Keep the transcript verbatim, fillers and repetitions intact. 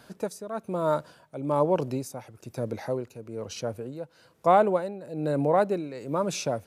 التفسيرات ما الماوردي صاحب كتاب الحاوي الكبير الشافعية قال وإن أن مراد الإمام الشافعي